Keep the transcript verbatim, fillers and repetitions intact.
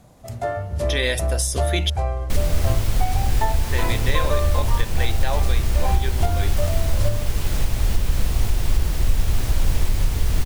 Ĝi estas sufiĉe de videoj ofte plej taŭgaj por junuloj.